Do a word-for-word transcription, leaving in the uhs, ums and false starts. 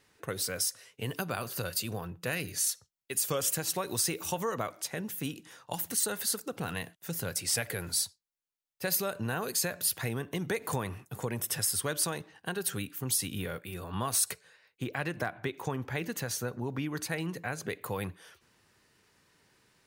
process in about thirty-one days. Its first test flight will see it hover about ten feet off the surface of the planet for thirty seconds. Tesla now accepts payment in Bitcoin, according to Tesla's website and a tweet from C E O Elon Musk. He added that Bitcoin paid to Tesla will be retained as Bitcoin.